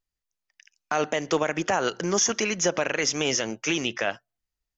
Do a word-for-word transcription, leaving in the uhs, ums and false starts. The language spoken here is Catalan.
El pentobarbital no s'utilitza per res més en clínica.